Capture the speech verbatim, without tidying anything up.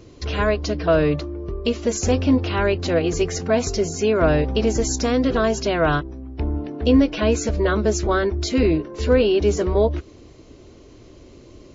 Character code. If the second character is expressed as zero, it is a standardized error. In the case of numbers one, two, three, it is a more